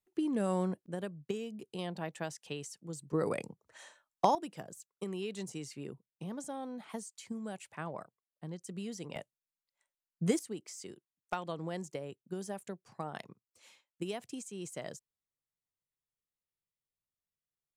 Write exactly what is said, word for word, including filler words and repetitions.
be known that a big antitrust case was brewing. All because, in the agency's view, Amazon has too much power, and it's abusing it. This week's suit, filed on Wednesday, goes after Prime. The F T C says